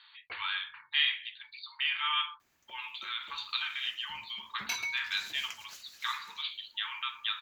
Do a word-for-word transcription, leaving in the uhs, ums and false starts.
Weil, hey, die finden die Sumerer und äh, fast alle Religionen, so Akte der Selbe erzählen, obwohl es zu ganz unterschiedlichen Jahrhunderten,